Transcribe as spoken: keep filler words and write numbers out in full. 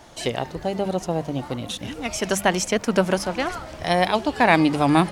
A tutaj do Wrocławia to niekoniecznie. Jak się dostaliście tu do Wrocławia? E, autokarami dwoma.